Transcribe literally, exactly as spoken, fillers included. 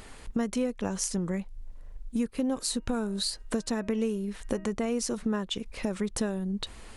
My dear Glastonbury, you cannot suppose that I believe that the days of magic have returned.